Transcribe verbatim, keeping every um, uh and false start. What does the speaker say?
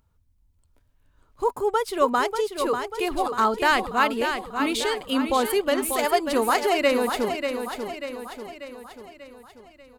હું ખૂબ જ રોમાંચિત છું કે હું આવતા અઠવાડિયે મિશન ઇમ્પોસિબલ સેવન જોવા જઈ રહ્યો છું.